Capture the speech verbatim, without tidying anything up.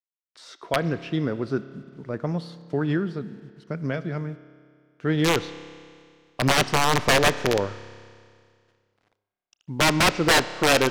It's quite an achievement. Was it like almost four years that you spent in Matthew? How many? Three years. I'm not saying it felt like four. But much of that credit